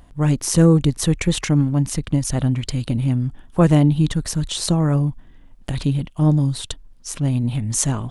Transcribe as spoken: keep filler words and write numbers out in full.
Right so did Sir Tristram when sickness had undertaken him, for then he took such sorrow that he had almost slain himself.